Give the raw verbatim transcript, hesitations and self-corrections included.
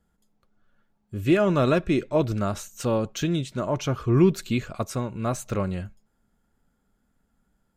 Wie ona lepiej od nas, co czynić na oczach ludzkich, a co na stronie.